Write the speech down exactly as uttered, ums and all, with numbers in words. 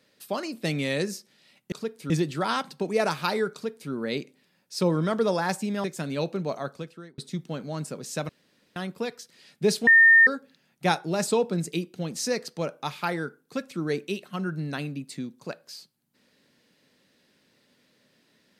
Funny thing is, click-through is it dropped, but we had a higher click-through rate. So remember the last email clicks on the open, but our click-through rate was two point one, so it was seven point nine clicks. This one got less opens, eight point six, but a higher click-through rate, eight hundred ninety-two clicks.